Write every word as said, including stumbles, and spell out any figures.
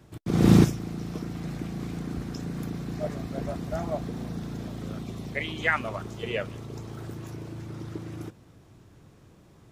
Криянова деревня.